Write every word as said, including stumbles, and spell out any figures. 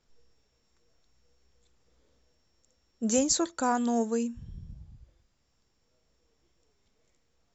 день сурка новый